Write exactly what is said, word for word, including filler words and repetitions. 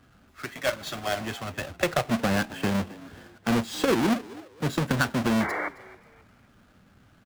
For if you're going somewhere and just want a bit of pick up and play action, and as soon as something happens in